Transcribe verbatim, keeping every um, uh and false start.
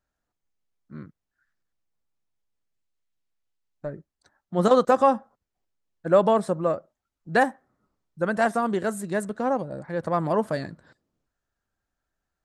مم. طيب، مزود الطاقه اللي هو باور سبلاي ده، زي ما انت عارف طبعا بيغذي الجهاز بالكهرباء، حاجه طبعا معروفه يعني.